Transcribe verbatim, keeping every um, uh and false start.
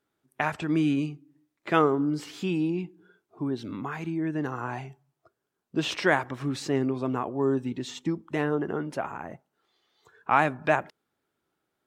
After me comes he who is mightier than I, the strap of whose sandals I'm not worthy to stoop down and untie. I have baptized